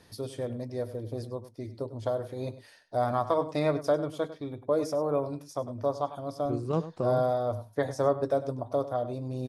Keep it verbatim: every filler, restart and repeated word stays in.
السوشيال ميديا في الفيسبوك في تيك توك مش عارف ايه. آه، انا اعتقد ان هي بتساعدنا بشكل كويس اوي لو انت استخدمتها صح مثلا. بالظبط اه. آه، في حسابات بتقدم محتوى تعليمي،